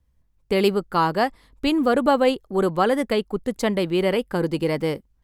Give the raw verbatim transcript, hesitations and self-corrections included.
தெளிவுக்காக, பின்வருபவை ஒரு வலது கை குத்துச்சண்டை வீரரைக் கருதுகிறது.